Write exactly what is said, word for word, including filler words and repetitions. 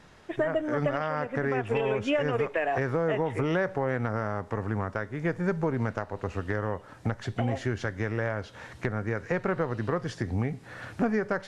ένα ακριβώς. Εδώ, εδώ εγώ βλέπω ένα προβληματάκι, γιατί δεν μπορεί μετά από τόσο καιρό να ξυπνήσει ε. ο εισαγγελέας και να δια... έπρεπε από την πρώτη στιγμή να διατάξει.